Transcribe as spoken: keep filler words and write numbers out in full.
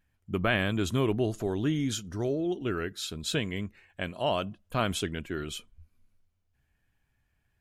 The band is notable for Lee's droll lyrics and singing and odd time signatures.